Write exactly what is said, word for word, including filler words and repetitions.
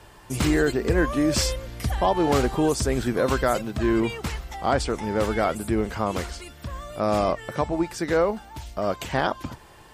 Here to introduce probably one of the coolest things we've ever gotten to do. I certainly have ever gotten to do in comics. Uh, a couple weeks ago, uh, Cap